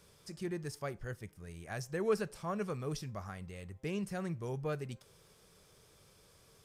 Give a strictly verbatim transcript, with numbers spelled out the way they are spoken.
executed this fight perfectly, as there was a ton of emotion behind it, Bane telling Boba that he